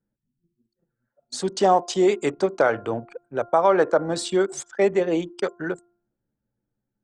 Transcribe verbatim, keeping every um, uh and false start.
Soutien entier et total donc. La parole est à Monsieur Frédéric Lefebvre.